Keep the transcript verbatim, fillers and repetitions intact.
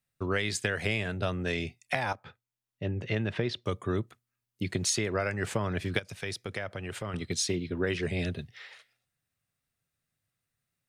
raise their hand on the app and in the Facebook group. You can see it right on your phone. If you've got the Facebook app on your phone, you can see it. You can raise your hand and